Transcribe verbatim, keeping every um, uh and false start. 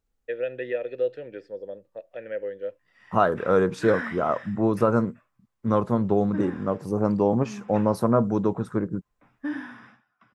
Evrende yargı dağıtıyor mu diyorsun o zaman ha- anime boyunca? Hayır, öyle bir şey yok. Ya bu zaten Naruto'nun doğumu değil. Naruto zaten doğmuş. Ondan sonra bu dokuz kuyruklu